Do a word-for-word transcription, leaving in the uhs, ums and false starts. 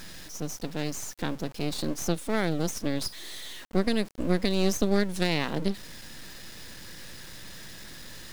access device complications. So for our listeners, we're gonna we're gonna use the word V A D.